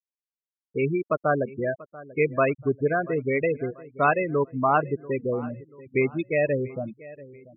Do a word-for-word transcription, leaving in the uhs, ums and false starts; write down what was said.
ਇਹੀ ਪਤਾ ਲੱਗਿਆ ਕਿ ਬਾਈ ਗੁੱਜਰਾਂ ਦੇ ਵਿਹੜੇ ਦੇ ਸਾਰੇ ਲੋਕ ਮਾਰ ਦਿੱਤੇ ਗਏ ਨੇ। ਬੇਜੀ ਕਹਿ ਰਹੇ ਸਨ।